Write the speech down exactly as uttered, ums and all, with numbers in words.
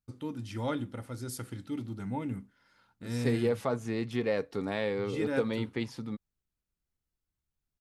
toda de óleo para fazer essa fritura do demônio. Você ia É, fazer direto, né? Eu, eu também direto. penso do